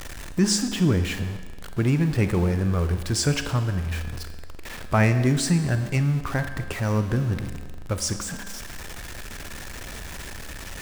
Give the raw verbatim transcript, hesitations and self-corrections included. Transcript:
This situation would even take away the motive to such combinations by inducing an impracticability of success.